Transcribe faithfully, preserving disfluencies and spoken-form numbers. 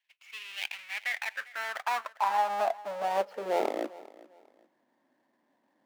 to another episode of On Nurturers.